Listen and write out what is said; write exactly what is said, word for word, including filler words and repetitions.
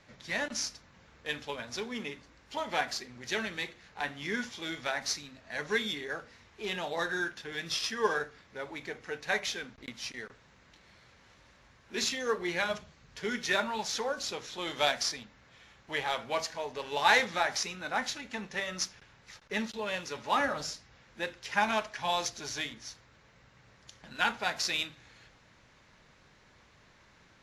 against influenza, we need flu vaccine. We generally make a new flu vaccine every year in order to ensure that we get protection each year. This year we have two general sorts of flu vaccine. We have what's called the live vaccine that actually contains influenza virus that cannot cause disease. And that vaccine